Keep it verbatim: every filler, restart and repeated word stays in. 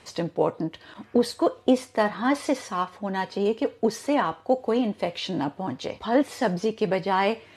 Important, उसको इस तरह से साफ होना चाहिए कि उससे आपको कोई इन्फेक्शन ना पहुंचे। फल सब्जी के बजाय